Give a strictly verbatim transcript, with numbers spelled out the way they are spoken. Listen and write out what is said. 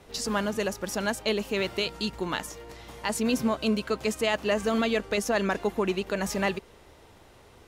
derechos humanos de las personas L G B T I Q más. Asimismo, indicó que este atlas da un mayor peso al marco jurídico nacional